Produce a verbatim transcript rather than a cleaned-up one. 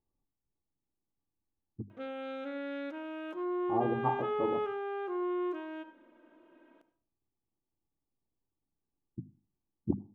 عادي، حقك طبعا.